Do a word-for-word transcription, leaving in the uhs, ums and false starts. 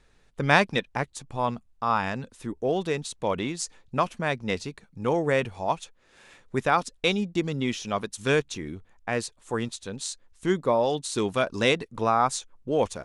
The magnet acts upon iron through all dense bodies, not magnetic nor red-hot, without any diminution of its virtue, as, for instance, through gold, silver, lead, glass, water.